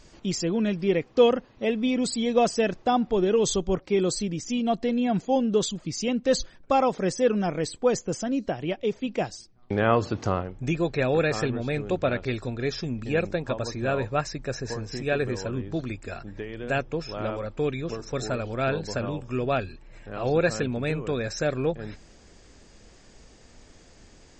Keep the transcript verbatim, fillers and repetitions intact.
Y según el director, el virus llegó a ser tan poderoso porque los C D C no tenían fondos suficientes para ofrecer una respuesta sanitaria eficaz. Digo que ahora es el momento para que el Congreso invierta en capacidades básicas esenciales de salud pública, datos, laboratorios, fuerza laboral, salud global. Ahora es el momento de hacerlo.